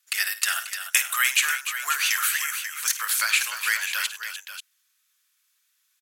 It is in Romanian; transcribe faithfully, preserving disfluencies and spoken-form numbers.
Get it done. At Grainger, we're here for you with professional grade industrial.